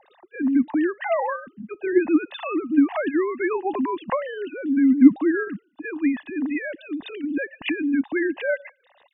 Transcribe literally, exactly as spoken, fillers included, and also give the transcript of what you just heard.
and nuclear power, but there isn't a ton of new hydro available to most buyers, and new nuclear, at least in the absence of next-gen nuclear tech,